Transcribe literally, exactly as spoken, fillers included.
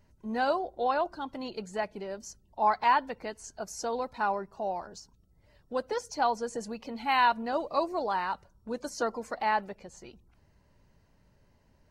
No oil company executives are advocates of solar-powered cars. What this tells us is we can have no overlap with the Circle for Advocacy.